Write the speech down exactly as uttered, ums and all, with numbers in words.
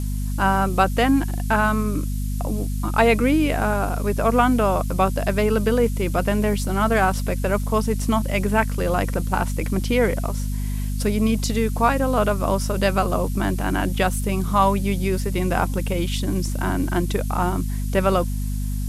Uh, but then um, I agree uh, with Orlando about the availability, but then there's another aspect that, of course, it's not exactly like the plastic materials. So you need to do quite a lot of also development and adjusting how you use it in the applications and, and to um, develop